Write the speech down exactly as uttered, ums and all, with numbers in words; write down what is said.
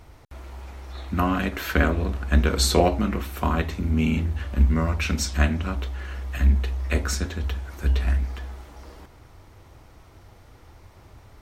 Night fell, and an assortment of fighting men and merchants entered and exited the tent.